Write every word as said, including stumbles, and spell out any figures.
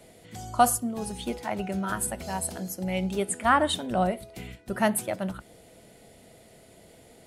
kostenlose vierteilige Masterclass anzumelden, die jetzt gerade schon läuft. Du kannst dich aber noch